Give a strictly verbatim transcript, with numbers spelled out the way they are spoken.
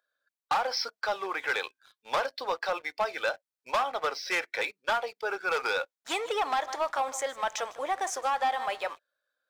அரசு கல்லூரிகளில் மருத்துவ கல்வி பயில மாணவர் சேர்க்கை நடைபெறுகிறது. இந்திய மருத்துவ கவுன்சில் மற்றும் உலக சுகாதார மையம்